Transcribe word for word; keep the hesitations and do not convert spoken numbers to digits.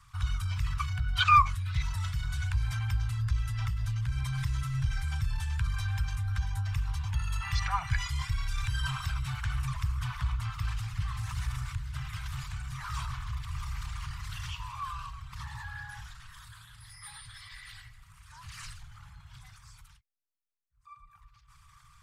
Stop it.